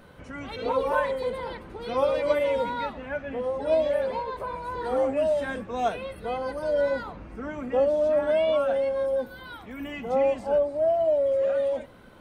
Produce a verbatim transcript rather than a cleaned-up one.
Truth, the only way you can get to heaven is through his shed blood. Through his shed blood. You need Jesus.